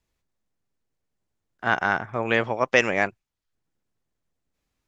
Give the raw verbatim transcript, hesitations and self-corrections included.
อ่าอ่าโรงเรียนผมก็เป็นเหมือนกัน